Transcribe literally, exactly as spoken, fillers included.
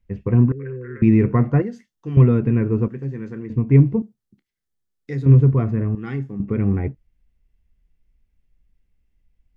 Es, por ejemplo, dividir pantallas, como lo de tener dos aplicaciones al mismo tiempo. Eso no se puede hacer en un iPhone, pero en un iPad.